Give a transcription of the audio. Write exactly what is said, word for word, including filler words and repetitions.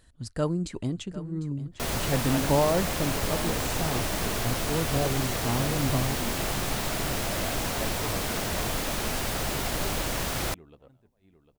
was going to enter the room, which had been barred from public sight by Orwell's dying body.